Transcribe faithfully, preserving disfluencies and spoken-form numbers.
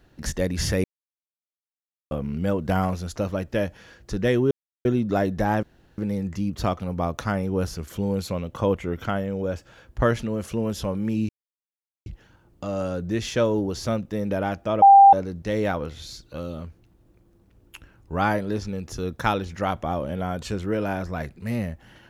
steady say um, meltdowns and stuff like that. Today we're really like diving in deep, talking about Kanye West's influence on the culture, Kanye West's personal influence on me. Uh, this show was something that I thought about the other day. I was uh, riding, listening to College Dropout, and I just realized, like, man,